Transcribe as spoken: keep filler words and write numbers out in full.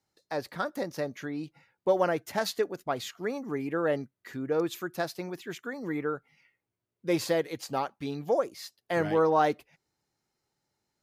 as contents entry, but when I test it with my screen reader, and kudos for testing with your screen reader, they said it's not being voiced. And right. we're like,